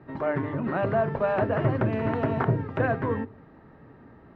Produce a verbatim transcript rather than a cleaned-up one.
பணி மலர்பதனே